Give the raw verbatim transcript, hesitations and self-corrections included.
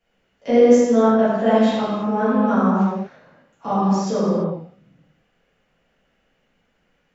It is not a flash of one mouth or so.